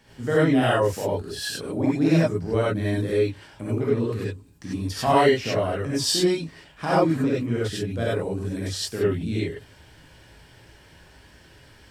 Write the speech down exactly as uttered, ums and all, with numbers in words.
very narrow focus. Uh, we, we have a broad mandate, and we're going to look at the entire charter and see how we can make New York City better over the next thirty years.